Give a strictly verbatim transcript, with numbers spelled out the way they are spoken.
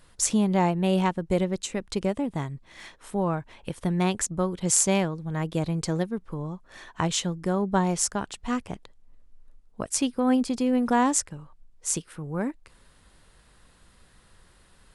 He and I may have a bit of a trip together then, for if the Manx boat has sailed when I get into Liverpool, I shall go by a Scotch packet. What's he going to do in Glasgow? Seek for work?